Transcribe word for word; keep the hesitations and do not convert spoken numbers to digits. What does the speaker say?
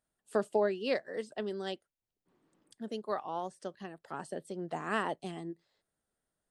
for four years. I mean, like, I think we're all still kind of processing that. And